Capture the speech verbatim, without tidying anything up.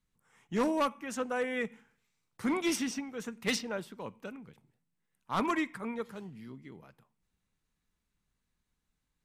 여호와께서 나의 분깃이신 것을 대신할 수가 없다는 것입니다. 아무리 강력한 유혹이 와도.